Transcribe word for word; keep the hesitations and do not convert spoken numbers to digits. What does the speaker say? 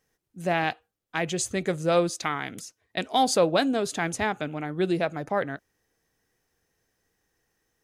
that I just think of those times. And also when those times happen, when I really have my partner,